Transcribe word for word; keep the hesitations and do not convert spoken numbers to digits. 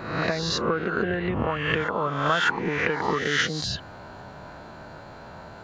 times particularly pointed or much quoted quotations.